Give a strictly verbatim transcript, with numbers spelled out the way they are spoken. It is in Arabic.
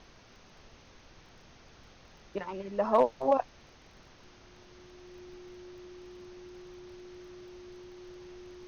يعني اللي هو